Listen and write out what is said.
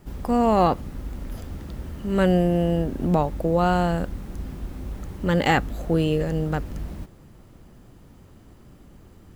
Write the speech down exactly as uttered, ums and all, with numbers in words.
ก็มันบอกกูว่ามันแอบคุยกันแบบ